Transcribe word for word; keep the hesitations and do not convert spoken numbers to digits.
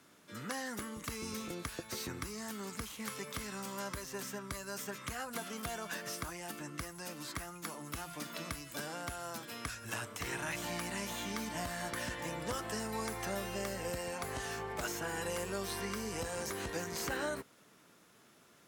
Mentí, si un día no dije te quiero, a veces el miedo es el que habla primero. Estoy aprendiendo y buscando una oportunidad. La tierra gira y gira y no te he vuelto a ver. Pasaré los días pensando